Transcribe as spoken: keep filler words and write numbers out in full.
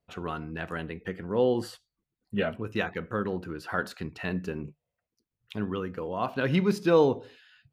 to run never-ending pick and rolls yeah. with Jakob Poeltl to his heart's content and and really go off. Now, he was still